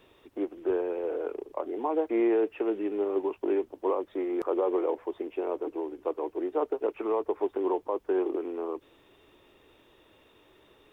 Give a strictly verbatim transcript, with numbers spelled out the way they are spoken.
tip de animale și cele din gospodărie populației, cadavrele au fost incinerate într-o unitate autorizată, iar celelalte au fost îngropate în